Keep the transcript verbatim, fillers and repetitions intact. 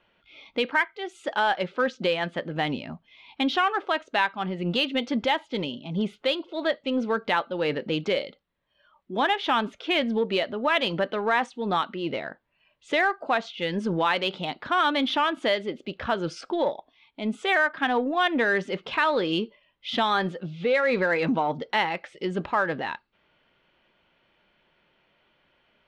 They practice uh, a first dance at the venue, and Sean reflects back on his engagement to Destiny, and he's thankful that things worked out the way that they did. One of Sean's kids will be at the wedding, but the rest will not be there. Sarah questions why they can't come, and Sean says it's because of school. And Sarah kind of wonders if Kelly, Sean's very, very involved ex, is a part of that.